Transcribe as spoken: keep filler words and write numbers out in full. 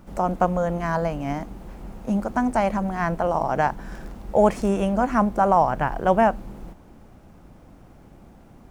ตอนประเมินงานอะไรเงี้ยอิงก็ตั้งใจทำงานตลอดอะโอทีอิงก็ทำตลอดอะแล้วแบบ